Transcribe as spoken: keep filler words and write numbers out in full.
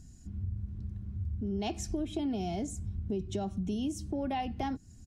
Next question is, which of these food items